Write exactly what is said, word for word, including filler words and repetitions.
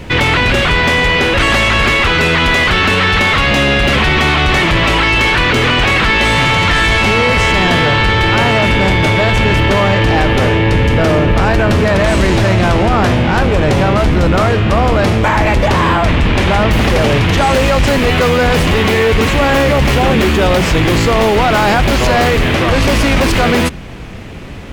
I don't get everything I want. I'm gonna come up to the North Pole and burn it down. Love feeling jolly old Saint Nicholas, be here this way. Don't you jealous single soul what I have to say. Christmas Eve is coming.